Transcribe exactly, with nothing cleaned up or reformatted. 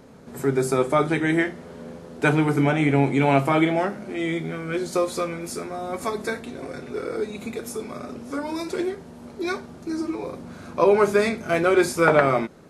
for this uh, fog tech right here. Definitely worth the money. You don't you don't want to fog anymore. You, you know, make yourself some some uh, fog tech, you know, and uh, you can get some uh, thermal lens right here. You know, there's a little. Uh, oh, one more thing. I noticed that um,